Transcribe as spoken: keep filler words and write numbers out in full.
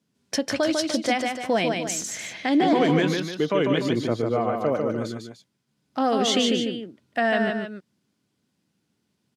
to close, close to, to death, death points. points. And then, we're probably, miss, we're probably missing stuff as well. I feel like we're missing. Oh, she... Um,